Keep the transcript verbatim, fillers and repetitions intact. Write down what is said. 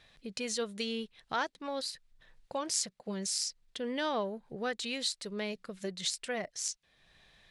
It is of the utmost consequence to know what use to make of the distress.